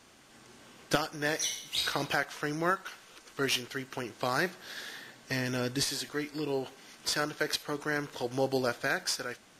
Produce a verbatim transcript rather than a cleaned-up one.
dot net Compact Framework version three point five, and uh, this is a great little sound effects program called Mobile F X that I